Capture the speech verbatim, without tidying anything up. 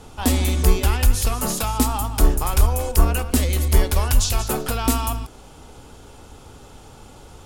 Behind some saw, all over the place, be a gunshot o'clock.